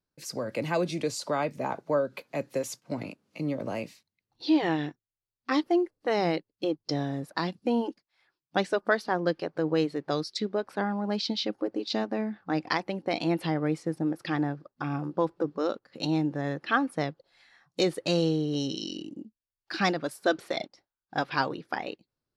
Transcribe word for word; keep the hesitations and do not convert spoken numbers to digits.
life's work, and how would you describe that work at this point in your life? Yeah, I think that it does. I think, like, so first I look at the ways that those two books are in relationship with each other. Like, I think that anti-racism is kind of, um, both the book and the concept is a kind of a subset of how we fight.